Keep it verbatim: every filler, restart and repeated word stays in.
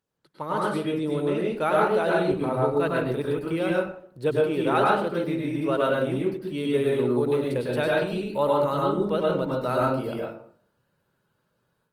पांच व्यक्तियों ने कार्यकारी विभागों का नेतृत्व किया, जबकि राज्य प्रतिनिधि द्वारा नियुक्त किए गए लोगों ने चर्चा की और कानून पर मतदान किया।